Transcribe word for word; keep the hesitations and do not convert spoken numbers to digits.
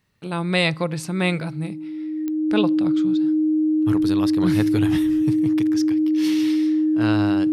meillä on meidän kodissa menkat, niin pelottaako sinua se? Mä rupesin laskemaan hetkellä, ketkäs kaikki. Ää,